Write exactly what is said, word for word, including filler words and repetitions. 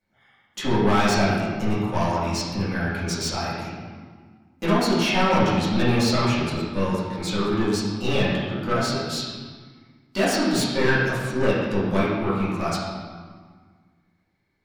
to arise out of the inequalities in American society. It also challenges many assumptions of both conservatives and progressives. Deaths of despair afflict the white working class